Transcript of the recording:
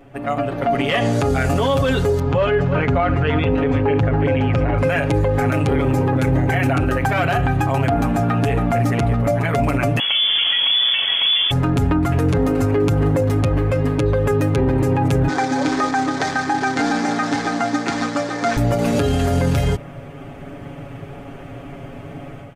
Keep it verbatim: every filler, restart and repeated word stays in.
வந்திருக்கக்கூடிய Nobel world record private limited கம்பெனியை சார்ந்த நண்பர்கள் கூட இருக்காங்க. அண்ட் அந்த ரெக்கார்டை அவங்க இப்போ வந்து பரிசீலிக்க போறாங்க. ரொம்ப நன்றி.